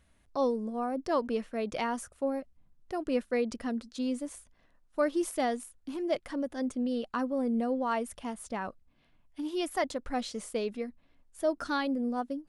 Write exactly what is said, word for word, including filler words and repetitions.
Oh, Laura, don't be afraid to ask for it. Don't be afraid to come to Jesus. For he says, Him that cometh unto me I will in no wise cast out. And he is such a precious Savior, so kind and loving,